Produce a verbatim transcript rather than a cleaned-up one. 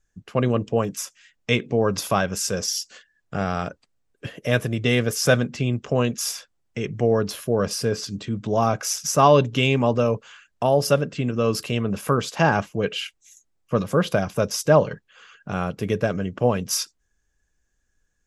twenty-one points, eight boards, five assists. Uh, Anthony Davis, seventeen points, eight boards, four assists, and two blocks. Solid game, although all seventeen of those came in the first half, which for the first half, that's stellar uh, to get that many points.